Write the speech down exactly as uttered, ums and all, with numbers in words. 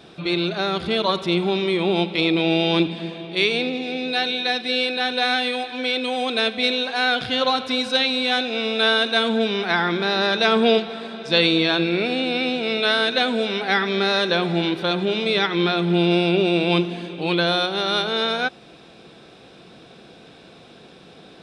بالآخرة هم يوقنون إن الذين لا يؤمنون بالآخرة زينا لهم أعمالهم زينا لهم أعمالهم فهم يعمهون أولئك